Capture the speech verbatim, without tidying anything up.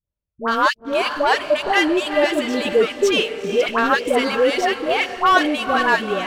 अहाँक केक पर एकटा नीक मैसेज लिख दैत छी जे अहाँक सेलिब्रेशन केँ आओर नीक बना दिअ।